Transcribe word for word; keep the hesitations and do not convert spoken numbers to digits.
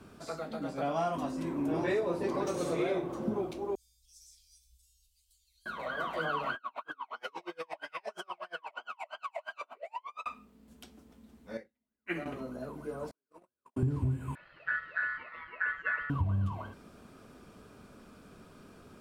Nos grabaron así, ¿no? Veo, sí, con los veo, puro, puro.